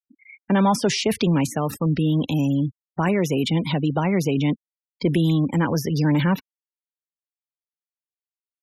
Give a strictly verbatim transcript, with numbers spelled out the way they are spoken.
And I'm also shifting myself from being a buyer's agent, heavy buyer's agent, to being, and that was a year and a half